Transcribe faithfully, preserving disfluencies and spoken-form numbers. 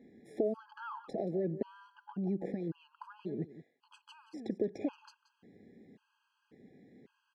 fallen out over a ban on Ukrainian grain, to protect